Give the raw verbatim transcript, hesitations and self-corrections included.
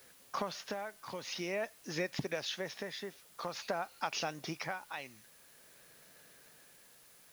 Costa Crociere setzte das Schwesterschiff Costa Atlantica ein.